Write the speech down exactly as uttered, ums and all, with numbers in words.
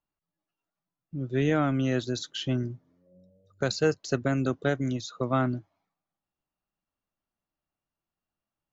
"Wyjąłem je ze skrzyni, w kasetce będą pewniej schowane."